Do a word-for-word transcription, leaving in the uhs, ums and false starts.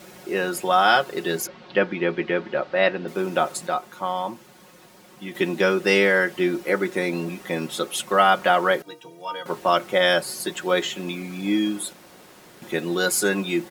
is live. It is w w w dot bad in the boondocks dot com. You can go there, do everything. You can subscribe directly to whatever podcast situation you use. You can listen. You